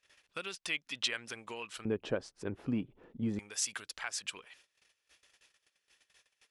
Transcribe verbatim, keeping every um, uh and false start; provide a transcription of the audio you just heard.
Let us take the gems and gold from their chests and flee, using the secret passageway.